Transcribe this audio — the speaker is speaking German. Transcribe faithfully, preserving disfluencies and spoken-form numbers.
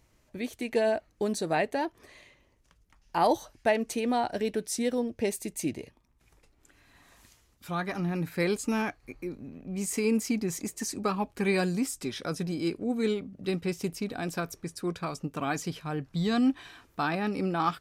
wichtiger und so weiter. Auch beim Thema Reduzierung Pestizide. Frage an Herrn Felsner. Wie sehen Sie das? Ist das überhaupt realistisch? Also die E U will den Pestizideinsatz bis zweitausenddreißig halbieren. Bayern im Nachgang